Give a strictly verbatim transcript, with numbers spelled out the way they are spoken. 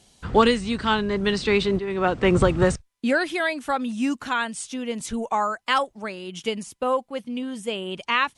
What is UConn administration doing about things like this? You're hearing from UConn students who are outraged and spoke with NewsAid after